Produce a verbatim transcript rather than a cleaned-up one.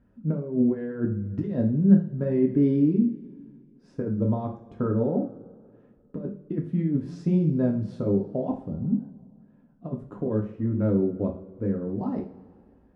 "Know where Din may be," said the Mock Turtle, "but if you've seen them so often, of course you know what they're like."